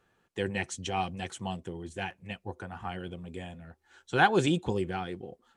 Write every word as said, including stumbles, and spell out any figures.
their next job next month, or was that network going to hire them again? Or so that was equally valuable.